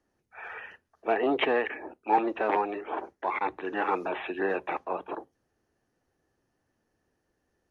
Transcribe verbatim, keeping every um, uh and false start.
و اینکه ما می توانیم با همدلی و همبستگی ارتباط